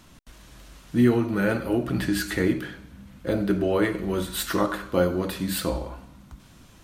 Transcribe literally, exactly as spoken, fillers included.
The old man opened his cape, and the boy was struck by what he saw.